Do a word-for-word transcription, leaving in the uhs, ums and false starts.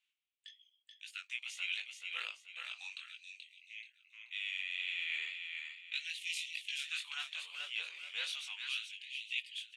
bastante visible para, para el mundo. Eh, es difícil, descubrir tecnología de diversos autores científicos.